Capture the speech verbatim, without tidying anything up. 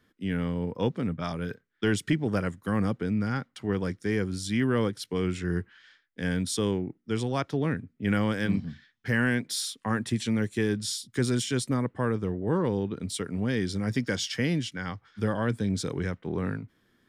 you know, open about it. There's people that have grown up in that to where like they have zero exposure. And so there's a lot to learn, you know, and mm-hmm. parents aren't teaching their kids because it's just not a part of their world in certain ways. And I think that's changed now. There are things that we have to learn.